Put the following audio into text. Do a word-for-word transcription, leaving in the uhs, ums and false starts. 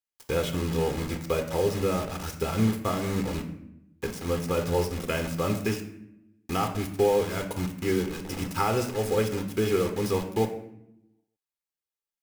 ja schon so um die zweitausender, hast du angefangen und jetzt sind wir zwanzig dreiundzwanzig. Nach wie vor ja, kommt viel Digitales auf euch natürlich oder auf uns auch so.